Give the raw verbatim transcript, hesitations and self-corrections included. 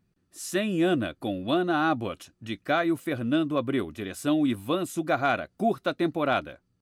Sem Ana, com Ana Abbott, de Caio Fernando Abreu, direção Ivan Sugahara, curta temporada.